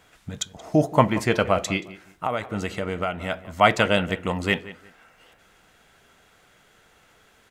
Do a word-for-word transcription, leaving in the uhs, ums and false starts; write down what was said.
mit hochkomplizierter Partie, aber ich bin sicher, wir werden hier weitere Entwicklungen sehen.